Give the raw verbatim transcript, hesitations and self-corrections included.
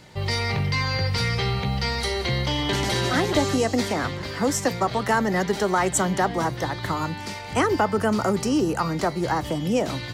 I'm Becky Ebenkamp, host of Bubblegum and Other Delights on Dublab dot com and Bubblegum O D on W F M U.